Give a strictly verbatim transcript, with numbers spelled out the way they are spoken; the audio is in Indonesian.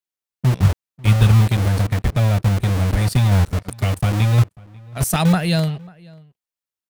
either mungkin venture capital atau mungkin fundraising atau crowdfunding lah. Sama yang